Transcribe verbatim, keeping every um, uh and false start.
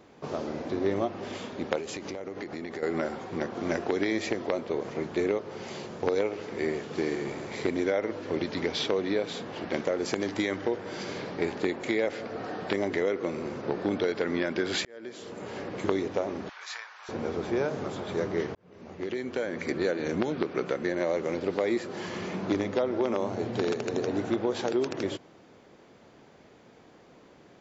Este tema, y parece claro que tiene que haber una, una, una coherencia en cuanto, reitero, poder este, generar políticas sólidas, sustentables en el tiempo, este, que tengan que ver con conjuntos determinantes sociales que hoy están presentes en la sociedad, una sociedad que es más violenta en general en el mundo, pero también abarca con nuestro país, y en el cual, bueno, este, el, el equipo de salud, que es